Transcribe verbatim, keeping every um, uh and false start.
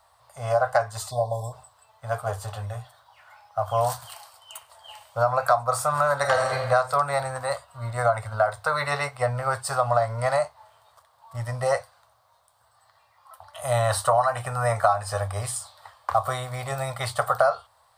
എയറൊക്കെ adjust ചെയ്യാനുള്ളത് ഇതൊക്കെ വെച്ചിട്ടുണ്ട്. അപ്പോൾ നമ്മൾ കംപ്രസറൊന്നും എൻ്റെ കയ്യിൽ ഇല്ലാത്തതുകൊണ്ട് ഞാൻ ഇതിൻ്റെ വീഡിയോ കാണിക്കുന്നില്ല. അടുത്ത വീഡിയോയിൽ ഗണ്ണ് വെച്ച് നമ്മൾ എങ്ങനെ ഇതിൻ്റെ സ്റ്റോൺ അടിക്കുന്നത് ഞാൻ കാണിച്ചു തരാം ഗൈസ്. അപ്പോൾ ഈ വീഡിയോ നിങ്ങൾക്ക് ഇഷ്ടപ്പെട്ടാൽ